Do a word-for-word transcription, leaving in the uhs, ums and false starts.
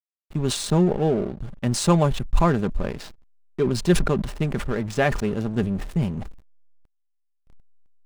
She was so old, and so much a part of the place, it was difficult to think of her exactly as a living thing.